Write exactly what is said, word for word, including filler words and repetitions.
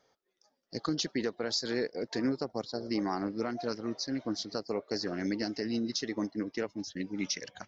È concepito per essere tenuto a portata di mano durante la traduzione consultato l'occasione mediante l'indice dei contenuti e la funzione di ricerca.